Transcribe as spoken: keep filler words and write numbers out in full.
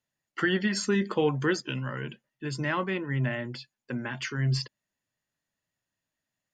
Previously called Brisbane Road, it has now been renamed the Matchroom Station.